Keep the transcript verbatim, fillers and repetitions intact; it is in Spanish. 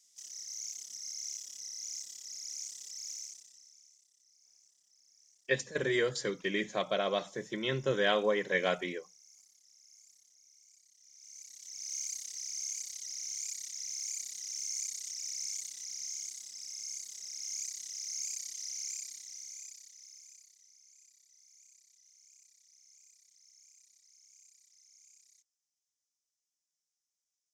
Este río se utiliza para abastecimiento de agua y regadío.